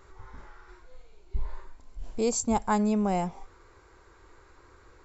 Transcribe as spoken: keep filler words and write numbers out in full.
песня аниме